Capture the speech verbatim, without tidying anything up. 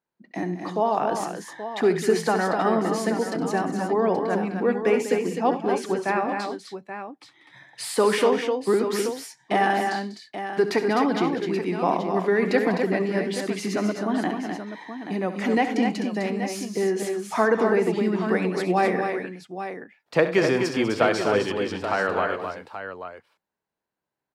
and claws to exist on our own as singletons out in the world. I mean, we're basically helpless without social groups and the technology that we've evolved. We're very different than any other species on the planet. You know, connecting to things is part of the way the human brain is wired. Ted Kaczynski was isolated his entire life.